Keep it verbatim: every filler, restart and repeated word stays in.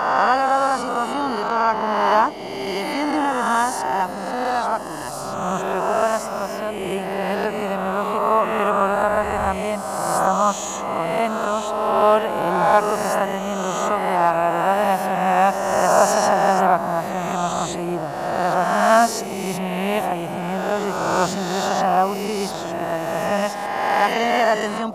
Dada la situación de toda la comunidad, defiende una vez más la función de las vacunas. Nos preocupa la situación de incremento epidemiológico, pero por otra parte también estamos contentos por el impacto que está teniendo sobre la gravedad de la enfermedad las tasas altas de vacunación que hemos conseguido. Las vacunas disminuyen fallecimientos y los ingresos en la U C I y sus hospitalizaciones, la gerencia de atención